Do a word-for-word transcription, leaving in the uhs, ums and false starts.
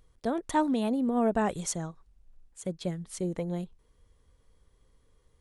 "Don't tell me any more about yourself," said Jem soothingly.